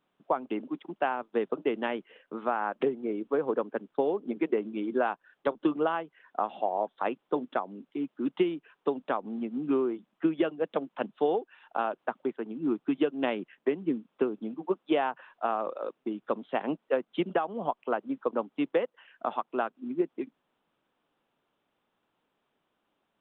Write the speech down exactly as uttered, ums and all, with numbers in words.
quan điểm của chúng ta về vấn đề này và đề nghị với Hội đồng thành phố những cái đề nghị là trong tương lai à, họ phải tôn trọng cái cử tri, tôn trọng những người cư dân ở trong thành phố, à, đặc biệt là những người cư dân này đến những, từ những quốc gia à, bị cộng sản à, chiếm đóng, hoặc là như cộng đồng Tibet, à, hoặc là những cái